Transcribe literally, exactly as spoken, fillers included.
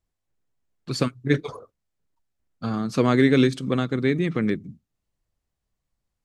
तो सामग्री तो हाँ, सामग्री का लिस्ट बनाकर दे दिए पंडित।